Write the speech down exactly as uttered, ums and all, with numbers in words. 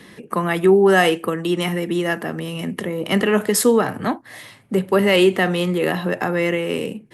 con ayuda y con líneas de vida también entre, entre los que suban, ¿no? Después de ahí también llegas a ver eh,